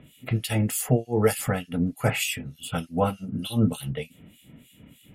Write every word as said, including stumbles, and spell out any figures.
contained four referendum questions and one non-binding